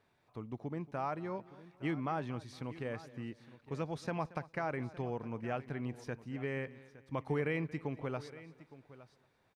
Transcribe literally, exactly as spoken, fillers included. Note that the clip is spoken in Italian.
il documentario, io immagino si siano chiesti cosa possiamo attaccare intorno di altre iniziative insomma, coerenti con quella storia.